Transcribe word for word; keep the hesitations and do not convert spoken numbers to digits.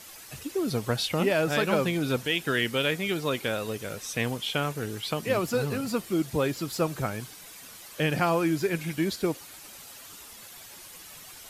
I think it was a restaurant. Yeah, it was I like don't a, think it was a bakery, but I think it was like a like a sandwich shop or something. Yeah, it was a, it was a food place of some kind. And how he was introduced to a